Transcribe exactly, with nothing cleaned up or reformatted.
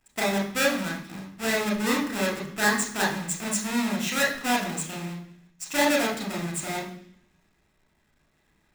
Then a big monkey, wearing a blue coat with brass buttons and swinging a short club in his hand, strutted up to them and said,